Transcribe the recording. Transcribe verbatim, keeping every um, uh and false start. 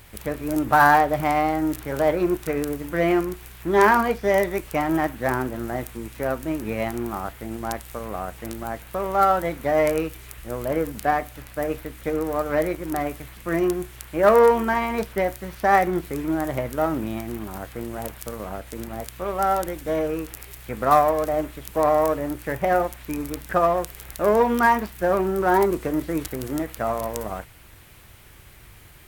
He took him by the hand to let him to the brim. Now he says he cannot drown unless you shove me in. Lossing watchful, lossing watchful all the day. He'll let his back to space or two, all ready to make a spring. The old man, he steps aside and sees him right headlong in. Lossing watchful, lossing watchful all the day. She brawled and she squalled and for help she did call. Old man was stone blind, he couldn't see Susan at all. Lost